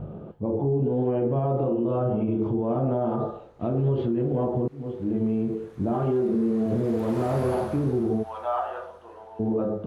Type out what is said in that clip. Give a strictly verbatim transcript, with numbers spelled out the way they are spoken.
वकूनू इबादल्लाहि इख्वाना अल मुस्लिम अखुल मुस्लिमी ला यज़लिमुहु व ला यहक़िरुहु व ला यक़्तुलुहु